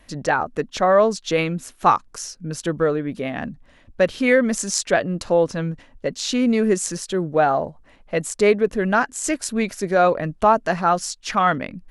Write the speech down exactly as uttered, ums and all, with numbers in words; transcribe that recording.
to doubt that Charles James Fox, Mister Burley began. But here Missus Stretton told him that she knew his sister well, had stayed with her not six weeks ago, and thought the house charming.